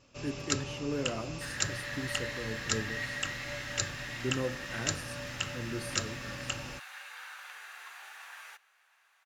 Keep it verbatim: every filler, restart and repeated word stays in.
It initially runs as two separate rivers, the North Esk and the South Esk.